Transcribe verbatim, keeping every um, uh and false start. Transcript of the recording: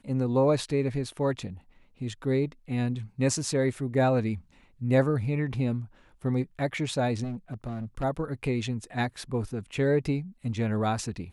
in the lowest state of his fortune, his great and necessary frugality never hindered him from exercising upon proper occasions acts both of charity and generosity.